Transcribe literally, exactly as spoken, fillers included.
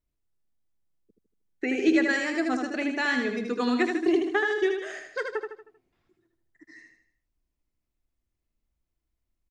Sí, y que te digan que fue hace treinta años, y tú como que hace treinta años.